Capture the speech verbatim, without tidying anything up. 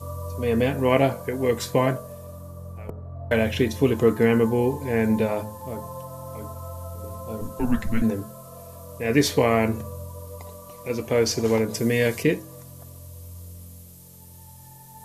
To me, a mountain rider, it works fine. Uh, actually, it's fully programmable, and uh, I, I, I recommend them. Now this one, as opposed to the one in Tamiya kit,